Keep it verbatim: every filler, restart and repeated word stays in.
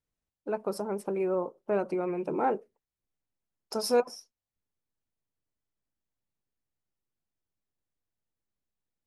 las cosas han salido relativamente mal. Entonces,